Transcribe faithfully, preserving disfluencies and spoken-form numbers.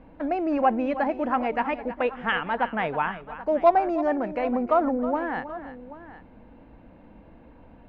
มันไม่มีวันนี้จะให้กูทำไงจะให้กูไปหามาจากไหนวะกูก็ไม่มีเงินเหมือนกันมึงก็รู้ว่า